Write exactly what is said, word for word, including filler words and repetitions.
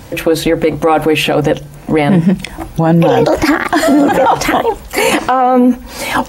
which was your big Broadway show that ran mm-hmm. one month. Little time, little time. Um,